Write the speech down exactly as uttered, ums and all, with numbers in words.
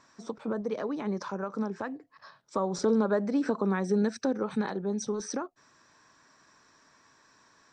الصبح بدري قوي، يعني اتحركنا الفجر فوصلنا بدري، فكنا عايزين نفطر، رحنا ألبان سويسرا.